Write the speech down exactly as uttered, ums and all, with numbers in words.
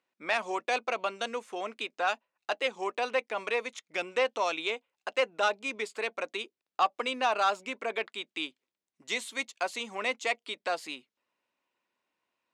ਮੈਂ ਹੋਟਲ ਪ੍ਰਬੰਧਨ ਨੂੰ ਫ਼ੋਨ ਕੀਤਾ ਅਤੇ ਹੋਟਲ ਦੇ ਕਮਰੇ ਵਿੱਚ ਗੰਦੇ ਤੌਲੀਏ ਅਤੇ ਦਾਗ਼ੀ ਬਿਸਤਰੇ ਪ੍ਰਤੀ ਆਪਣੀ ਨਾਰਾਜ਼ਗੀ ਪ੍ਰਗਟ ਕੀਤੀ, ਜਿਸ ਵਿੱਚ ਅਸੀਂ ਹੁਣੇ ਚੈੱਕ ਕੀਤਾ ਸੀ।